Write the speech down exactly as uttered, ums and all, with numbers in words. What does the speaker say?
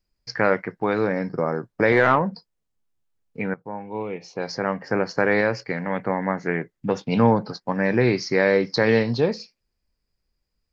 cada vez que puedo entro al playground y me pongo este, a hacer aunque sea las tareas que no me toman más de dos minutos, ponele, y si hay challenges,